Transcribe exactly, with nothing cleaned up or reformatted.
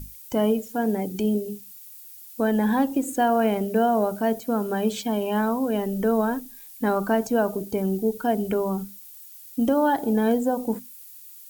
taifa na dini. Wana haki sawa ya ndoa wakati wa maisha yao ya ndoa na wakati wa kutenguka ndoa. Ndoa inaweza